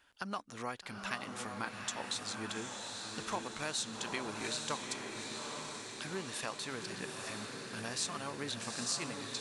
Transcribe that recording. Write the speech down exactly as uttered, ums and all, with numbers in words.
I'm not the right companion for a man who talks as you do. The proper person to be with you is a doctor. I really felt irritated with him, and I saw no reason for concealing it.